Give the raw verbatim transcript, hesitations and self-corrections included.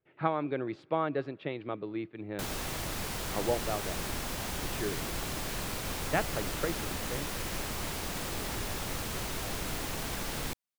How I'm going to respond doesn't change my belief in him. I won't bow down. Maturity. That's how you pray for these things.